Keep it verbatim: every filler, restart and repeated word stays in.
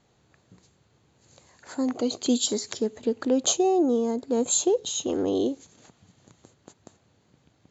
фантастические приключения для всей семьи